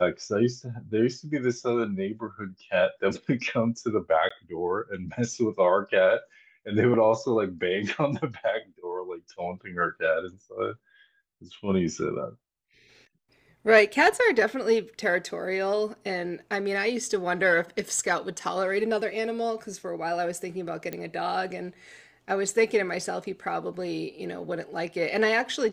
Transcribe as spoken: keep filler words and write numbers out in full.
Because I used to, there used to be this other neighborhood cat that would come to the back door and mess with our cat, and they would also like bang on the back door, like taunting our cat inside. It's funny you say that. Right, cats are definitely territorial, and I mean, I used to wonder if, if Scout would tolerate another animal, because for a while I was thinking about getting a dog, and I was thinking to myself, he probably, you know, wouldn't like it. And I actually